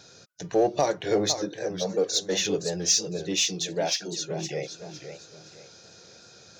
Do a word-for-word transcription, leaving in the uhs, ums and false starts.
The ballpark hosted a number of special events in addition to Rascals Run Game.